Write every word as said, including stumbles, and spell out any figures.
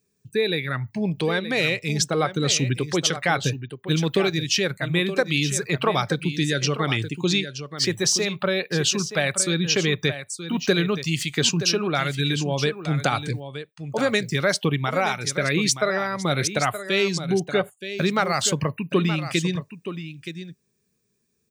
telegram punto me e installatela subito, poi cercate subito, poi nel motore di ricerca MeritaBiz e trovate tutti gli aggiornamenti, così siete sempre eh, sul pezzo e ricevete tutte le notifiche sul cellulare delle nuove puntate. Ovviamente il resto rimarrà, resterà Instagram, resterà Facebook, rimarrà soprattutto LinkedIn